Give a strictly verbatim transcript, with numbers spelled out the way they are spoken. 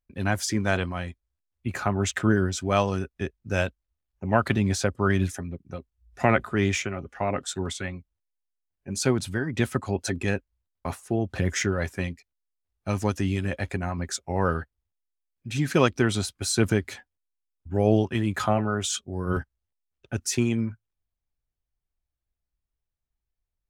And I've seen that in my e-commerce career as well, it, it, that the marketing is separated from the, the product creation or the product sourcing. And so it's very difficult to get a full picture, I think, of what the unit economics are. Do you feel like there's a specific role in e-commerce or a team